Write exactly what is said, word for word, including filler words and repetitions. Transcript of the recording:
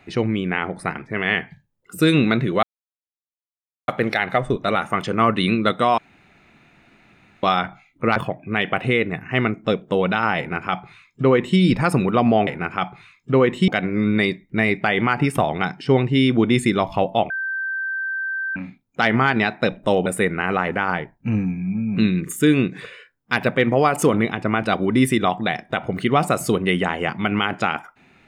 ช่วงมีนาหกสิบสามใช่ไหมซึ่งมันถือว่าเป็นการเข้าสู่ตลาด functional drink แล้วก็ว่ารายของในประเทศเนี่ยให้มันเติบโตได้นะครับโดยที่ถ้าสมมุติเรามองนะครับโดยที่กันในในไตรมาสที่สองอ่ะช่วงที่ Woody Seedเขาออกไตรมาสเนี้ยเติบโตเปอร์เซ็นต์นะรายได้อืมอืมซึ่งอาจจะเป็นเพราะว่าส่วนหนึ่งอาจจะมาจาก Woody Seedแหละแต่ผมคิดว่าสัดส่วนใหญ่ๆอ่ะมันมาจาก